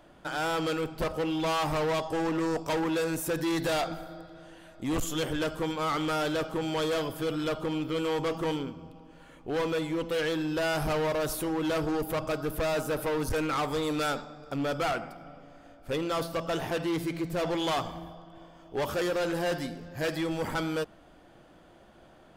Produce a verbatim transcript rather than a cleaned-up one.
آمنوا اتقوا الله وقولوا قولا سديدا يصلح لكم أعمالكم ويغفر لكم ذنوبكم ومن يطع الله ورسوله فقد فاز فوزا عظيما. أما بعد، فإن أصدق الحديث كتاب الله، وخير الهدي هدي محمد